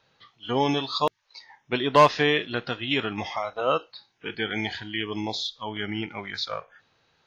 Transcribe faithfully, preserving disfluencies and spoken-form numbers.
لون الخط، بالإضافة لتغيير المحاذاة، بقدر إني أخليه بالنص أو يمين أو يسار.